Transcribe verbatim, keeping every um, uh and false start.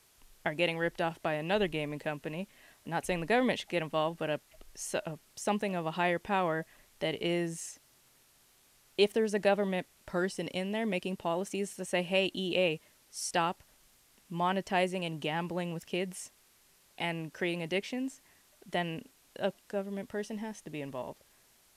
are getting ripped off by another gaming company. I'm not saying the government should get involved, but a, a, something of a higher power that is, if there's a government person in there making policies to say, hey, E A, stop monetizing and gambling with kids and creating addictions, then a government person has to be involved.